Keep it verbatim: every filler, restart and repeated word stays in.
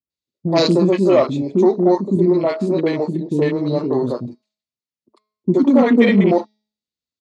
Felsefesi var. Şimdi çoğu korku filminin aksine benim o filmi sevmemin yanında o zaten. Kötü karakterin bir